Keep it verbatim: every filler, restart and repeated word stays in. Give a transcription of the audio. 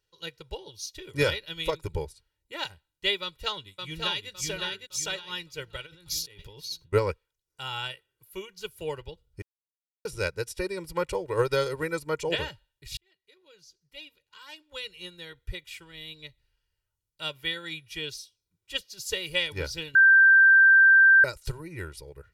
like the Bulls too, yeah, right? I mean, fuck the Bulls. Yeah, Dave, I'm telling you, I'm United telling you, United sightlines are better than Staples. Really? Uh, food's affordable. What is that? That stadium's much older, or the arena's much older. Yeah, shit. It was, Dave. I went in there picturing a very just, just to say, hey, I was yeah. in. About three years older.